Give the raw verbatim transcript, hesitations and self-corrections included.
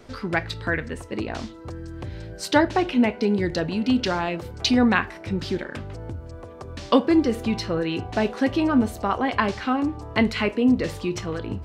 correct part of this video. Start by connecting your W D drive to your Mac computer. Open Disk Utility by clicking on the spotlight icon and typing Disk Utility.